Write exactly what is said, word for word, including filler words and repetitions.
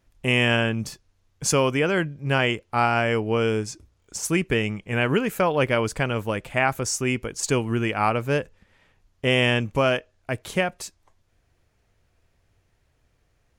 And so the other night I was sleeping and I really felt like I was kind of like half asleep, but still really out of it. And, but I kept